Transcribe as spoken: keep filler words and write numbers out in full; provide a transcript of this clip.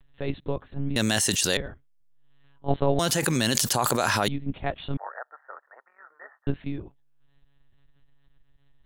Facebook, send me a message there. Also, I want to take a minute to talk about how you can catch some more episodes. Maybe you've missed a few.